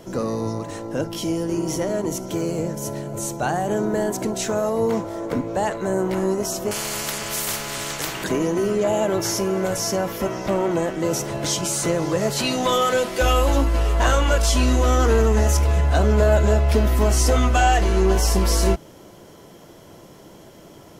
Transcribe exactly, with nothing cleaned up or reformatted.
gold, Hercules and his gifts, and Spider-Man's control, and Batman with his fist. Clearly I don't see myself upon that list. She said, where'd you wanna go? How much you wanna risk? I'm not looking for somebody with some super